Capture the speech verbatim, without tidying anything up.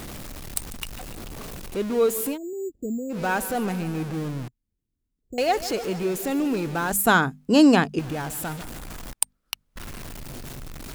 Eduosia nkemu baasa mahenedunu. Kayeche eduosia numu baasa nyenya eduasa.